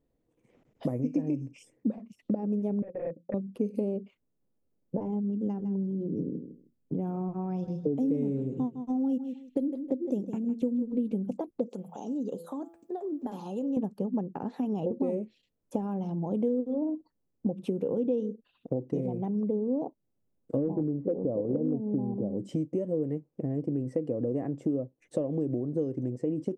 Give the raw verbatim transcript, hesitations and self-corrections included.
Bánh canh. Ba- ba mươi lăm rồi. Ok. Ba mươi lăm nghìn rồi. Ok. Ê, mà thôi tính tính tính tiền ăn chung đi, đừng có tách được từng khoản như vậy khó tính lắm bà. Giống như là kiểu mình ở hai ngày đúng Ok. không, cho là mỗi đứa một triệu rưỡi đi, Ok. vậy là năm đứa. Ừ, thì Một mình sẽ triệu kiểu rưỡi lên lịch trình nhân kiểu chi tiết hơn ấy. Đấy, thì mình sẽ kiểu đầu tiên ăn trưa, sau đó mười bốn giờ thì mình sẽ đi check